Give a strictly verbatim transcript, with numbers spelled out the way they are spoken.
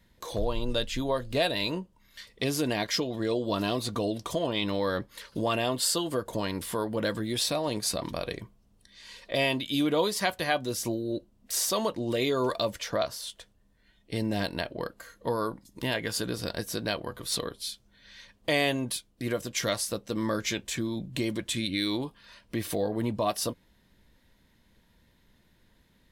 coin that you are getting is an actual real one ounce gold coin or one ounce silver coin for whatever you're selling somebody. And you would always have to have this l- somewhat layer of trust in that network. Or, yeah, I guess it is a, it's a network of sorts. And you'd have to trust that the merchant who gave it to you before when you bought something